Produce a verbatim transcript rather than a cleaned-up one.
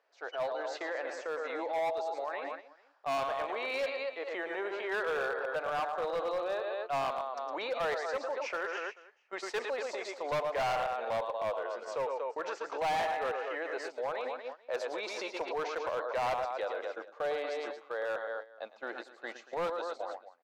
Mr. Elders here and to serve you all this morning. Um, and we, if you're new here or been around for a little bit, um, we are a simple church who simply seeks to love God and love others. And so we're just glad you're here this morning as we seek to worship our God together through praise, through prayer, and through His preached word this morning.